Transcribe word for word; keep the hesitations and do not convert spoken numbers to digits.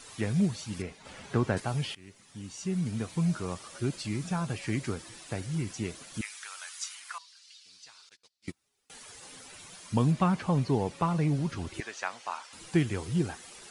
人物系列，都在当时以鲜明的风格和绝佳的水准，在业界赢得了极高的评价和荣誉。萌发创作芭蕾舞主题的想法，对柳毅来